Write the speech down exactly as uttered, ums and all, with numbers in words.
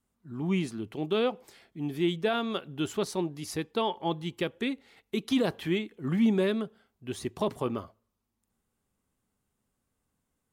Louise Le Tondeur, une vieille dame de soixante-dix-sept ans handicapée et qu'il a tuée lui-même de ses propres mains.